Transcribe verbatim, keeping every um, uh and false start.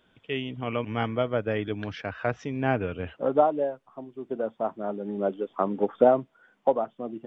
که این حالا منبع و دلیل مشخصی نداره. بله، همونطور که در صحنه علنی مجلس هم گفتم، خب اسنادی که